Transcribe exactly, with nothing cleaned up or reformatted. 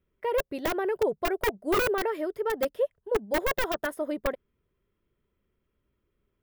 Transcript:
ବେକାରେ ପିଲାମାନଙ୍କୁ ଉପରକୁ ଗୁଳିମାଡ଼ ହେଉଥିବା ଦେଖି ମୁଁ ବହୁତ ହତାଶ ହୋଇପଡ଼େ।